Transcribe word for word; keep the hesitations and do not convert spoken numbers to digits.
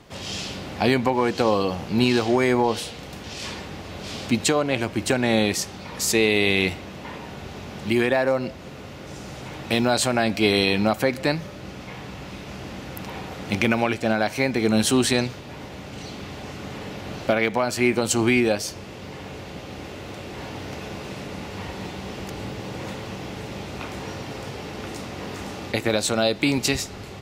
Hay un poco de todo, nidos, huevos, pichones. Los pichones se liberaron en una zona en que no afecten, en que no molesten a la gente, que no ensucien, para que puedan seguir con sus vidas. Esta es la zona de pinches.